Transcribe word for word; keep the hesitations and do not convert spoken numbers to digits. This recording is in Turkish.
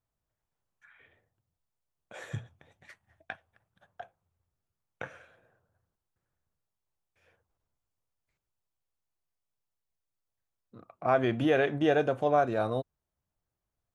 Abi bir yere bir yere depolar ya. Ne